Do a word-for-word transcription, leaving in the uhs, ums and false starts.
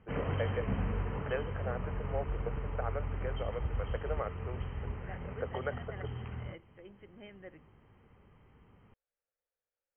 حاجة وكان كان عدت الموقف بس انت عملت كذا وعملت ما انت كده ما عدتوش انت كونك تسعين في المية من الرجال